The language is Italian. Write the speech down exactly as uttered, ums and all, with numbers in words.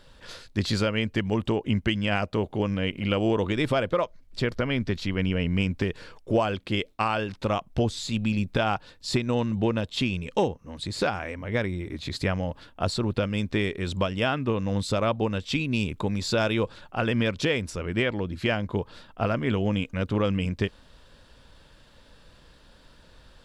decisamente molto impegnato con il lavoro che devi fare, però certamente ci veniva in mente qualche altra possibilità se non Bonaccini. Oh, non si sa, e eh, magari ci stiamo assolutamente sbagliando, non sarà Bonaccini commissario all'emergenza, vederlo di fianco alla Meloni naturalmente